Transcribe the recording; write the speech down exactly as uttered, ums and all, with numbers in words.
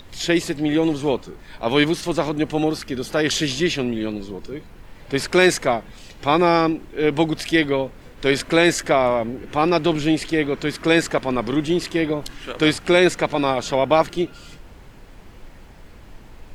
sześćset milionów złotych, a województwo zachodniopomorskie dostaje sześćdziesiąt milionów złotych. To jest klęska pana Boguckiego, to jest klęska pana Dobrzyńskiego, to jest klęska pana Brudzińskiego, to jest klęska pana Szałabawki.